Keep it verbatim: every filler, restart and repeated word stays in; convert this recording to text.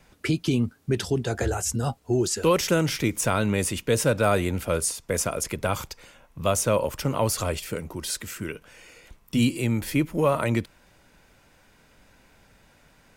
Peking mit runtergelassener Hose. Deutschland steht zahlenmäßig besser da, jedenfalls besser als gedacht. Wasser oft schon ausreicht für ein gutes Gefühl. Die im Februar eingetragenen